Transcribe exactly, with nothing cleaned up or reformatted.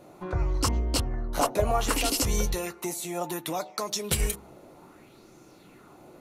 Rappelle-moi, j'ai ta suite. T'es sûr de toi quand tu me dis